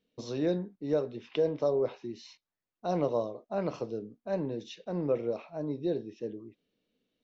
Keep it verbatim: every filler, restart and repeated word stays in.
Meẓyan i aɣ-d-ifkan tarwiḥt-is: ad nɣer, ad nexdem, ad nečč, ad nmerreḥ, ad nidir di talwit.